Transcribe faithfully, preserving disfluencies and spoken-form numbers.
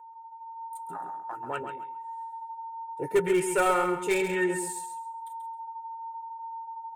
uh, on Monday. There could be some changes